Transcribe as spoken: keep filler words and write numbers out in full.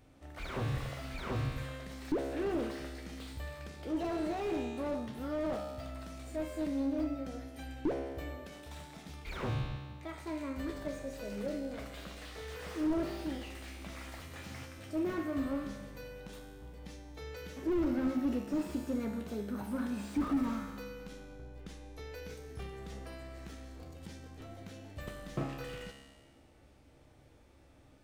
Mmh. Regardez, Bobo. Ça, c'est mignon. Personnellement, que ça, c'est le mien. Moi aussi. Tenez un bonbon. Nous, on va enlever le plastique de la bouteille pour voir les sucres.